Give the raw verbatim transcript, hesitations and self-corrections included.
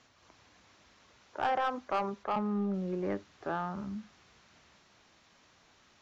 Парам-пам-пам, Нилетто.